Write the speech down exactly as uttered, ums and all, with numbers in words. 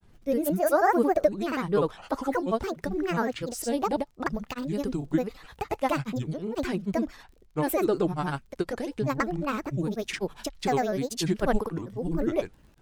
Từ giữa vừa tự nhiên là được và không có thành công nào ở dưới đất bằng một cái liên với tất cả những thành công nó sẽ tự động mà tự các là băng đá của người chủ cho tới chiến thuật của đội ngũ huấn luyện.